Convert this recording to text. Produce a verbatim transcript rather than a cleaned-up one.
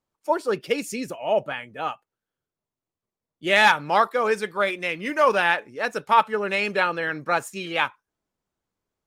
Fortunately, K C's all banged up. Yeah, Marco is a great name. You know that. That's a popular name down there in Brasilia.